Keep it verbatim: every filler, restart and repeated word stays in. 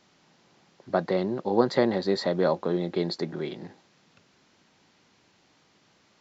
but then Owen's hand has this habit of going against the grain